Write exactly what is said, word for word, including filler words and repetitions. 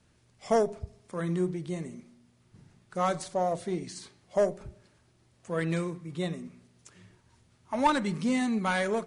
Hope for a new beginning. God's Fall Feast. Hope for a new beginning. I want to begin by look,